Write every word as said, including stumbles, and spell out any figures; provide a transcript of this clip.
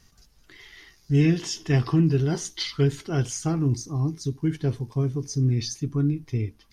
Wählt der Kunde Lastschrift als Zahlungsart, so prüft der Verkäufer zunächst die Bonität.